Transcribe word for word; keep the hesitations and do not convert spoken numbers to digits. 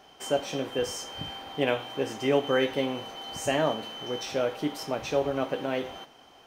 exception of this, you know, this deal-breaking sound, which uh, keeps my children up at night.